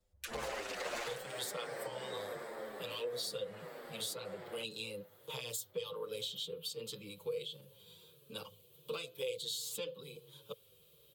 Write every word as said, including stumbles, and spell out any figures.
You decide to fall in love, and all of a sudden, you decide to bring in past failed relationships into the equation. No, Blank Page is simply a